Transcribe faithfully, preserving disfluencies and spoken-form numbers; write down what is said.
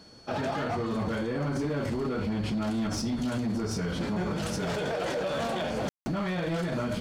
A gente ajuda no Pelé, mas ele ajuda a gente na linha cinco e na linha dezessete. Então tá certo. Não, é, é verdade.